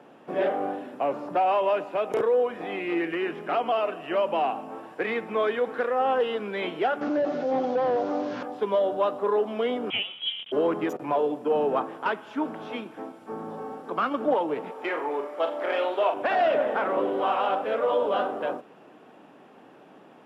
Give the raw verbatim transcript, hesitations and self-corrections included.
Осталося, друзі, лиш Камарджоба. Рідної України, як не було, снова Крумын, ходит Молдова, а чукчи, монголы берут под крыло. Эй, рулаты, рулаты.